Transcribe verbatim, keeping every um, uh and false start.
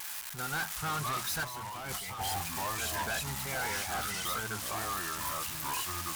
Though not prone to excessive barking, the Tibetan Terrier has an assertive bark.